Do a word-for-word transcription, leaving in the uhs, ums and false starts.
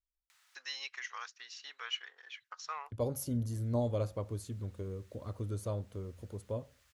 dit que je veux rester ici, bah je vais, je vais faire ça. Hein. Et par contre, s'ils me disent non, voilà, c'est pas possible, donc euh, à cause de ça, on te propose pas.